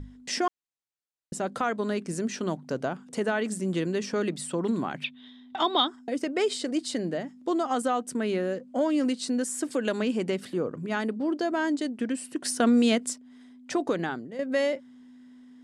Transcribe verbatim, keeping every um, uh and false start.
Şu an mesela karbon ayak izim şu noktada. Tedarik zincirimde şöyle bir sorun var. Ama işte beş yıl içinde bunu azaltmayı, on yıl içinde sıfırlamayı hedefliyorum. Yani burada bence dürüstlük, samimiyet çok önemli ve